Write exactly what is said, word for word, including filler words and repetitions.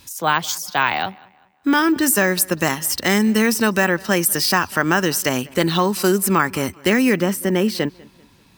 slash style. Mom deserves the best, and there's no better place to shop for Mother's Day than Whole Foods Market. They're your destination